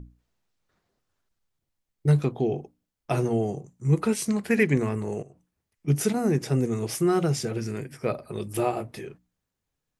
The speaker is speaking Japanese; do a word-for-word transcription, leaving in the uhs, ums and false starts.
なんかこう、あの、昔のテレビのあの、映らないチャンネルの砂嵐あるじゃないですか。あの、ザーっていう。